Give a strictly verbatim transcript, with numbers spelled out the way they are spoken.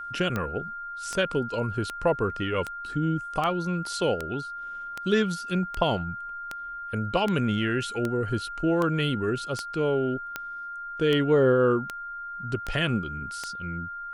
general, settled on his property of two thousand souls, lives in pomp, and domineers over his poor neighbors as though they were dependents and